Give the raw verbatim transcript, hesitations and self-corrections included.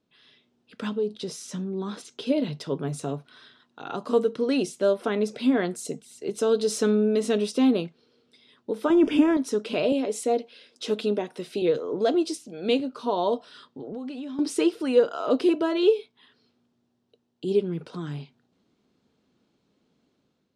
He probably just some lost kid, I told myself. I'll call the police. They'll find his parents. It's, it's all just some misunderstanding. We'll find your parents, okay? I said, choking back the fear. Let me just make a call. We'll get you home safely, okay, buddy? He didn't reply.